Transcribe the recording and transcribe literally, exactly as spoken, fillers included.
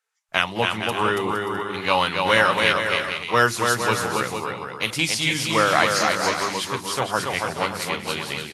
And I'm looking, I'm looking through, through and going, going where, where, where, where, where's, where's, where's, where's, where's, where's, and T C U's where I see wiggle room. It's so hard to make a one-point losing.